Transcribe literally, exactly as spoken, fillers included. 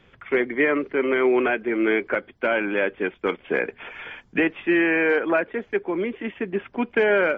frecvent în una din capitalele acestor țări. Deci, la aceste comisii se discută